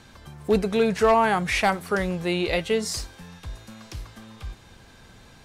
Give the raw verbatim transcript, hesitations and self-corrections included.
With the glue dry, I'm chamfering the edges.